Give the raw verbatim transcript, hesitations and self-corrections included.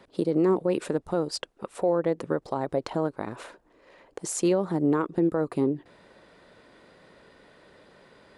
He did not wait for the post, but forwarded the reply by telegraph. The seal had not been broken.